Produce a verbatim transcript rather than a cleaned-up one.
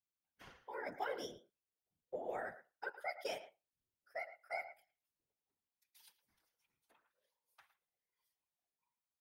or a bunny, or a cricket. Crick, crick.